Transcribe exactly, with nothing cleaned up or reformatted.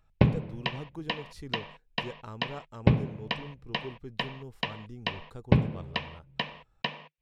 এটা দুর্ভাগ্যজনক ছিল যে আমরা আমাদের নতুন প্রকল্পের জন্য ফাণ্ডিং রক্ষা করতে পারলাম না।